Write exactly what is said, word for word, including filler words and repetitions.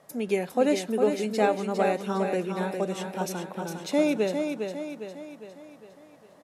میگه خودش میگفت این جوونا باید همو ببینن خودشون پسند کنن. چه عیبه؟